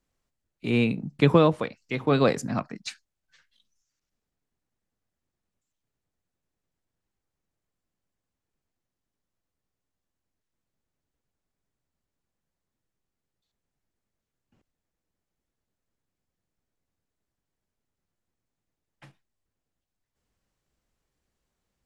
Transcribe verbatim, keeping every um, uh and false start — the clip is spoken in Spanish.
Eh, ¿qué juego fue? ¿Qué juego es, mejor dicho?